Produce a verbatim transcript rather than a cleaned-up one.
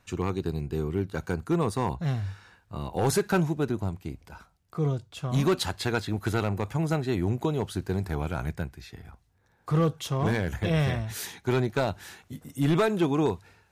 주로 하게 되는데요를 약간 끊어서 네. 어, 어색한 후배들과 함께 있다. 그렇죠. 이것 자체가 지금 그 사람과 평상시에 용건이 없을 때는 대화를 안 했다는 뜻이에요. 그렇죠. 네, 네. 네. 그러니까 일반적으로